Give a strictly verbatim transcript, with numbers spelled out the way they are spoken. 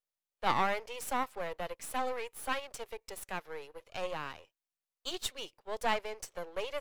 the R and D software that accelerates scientific discovery with A I. Each week, we'll dive into the latest